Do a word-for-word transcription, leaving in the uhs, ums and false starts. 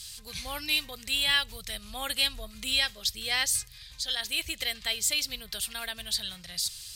Good morning, buen día, guten morgen, buen día, buenos días. Son las diez y treinta y seis minutos, una hora menos en Londres.